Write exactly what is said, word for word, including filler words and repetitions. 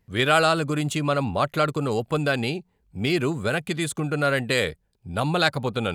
విరాళాల గురించి మనం మాట్లాడుకున్న ఒప్పందాన్ని మీరు వెనక్కి తీసుకుంటున్నారంటే నమ్మలేకపోతున్నాను.